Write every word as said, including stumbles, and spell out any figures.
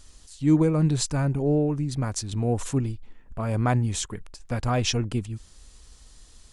You will understand all these matters more fully by a manuscript that I shall give you.